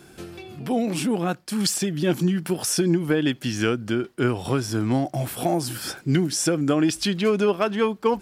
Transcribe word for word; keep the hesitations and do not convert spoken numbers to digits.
Bonjour à tous et bienvenue pour ce nouvel épisode de Heureusement en France. Nous sommes dans les studios de Radio Campus